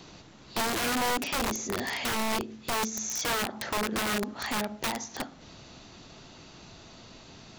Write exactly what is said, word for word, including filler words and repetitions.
In any case, he is sure to love her best.